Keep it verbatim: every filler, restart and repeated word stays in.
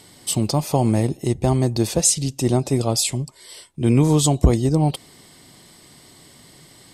sont informelles et permettent de faciliter l'intégration de nouveaux employés dans l'entreprise.